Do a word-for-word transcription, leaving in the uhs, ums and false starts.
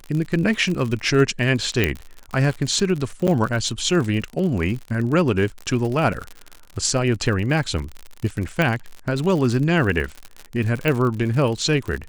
In the connection of the church and state, I have considered the former as subservient only and relative to the latter, a salutary maxim, if in fact, as well as in narrative, it had ever been held sacred.